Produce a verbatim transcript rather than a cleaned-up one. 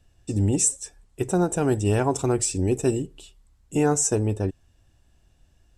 L'oxyde mixte est un intermédiaire entre un oxyde métallique et un sel métallique.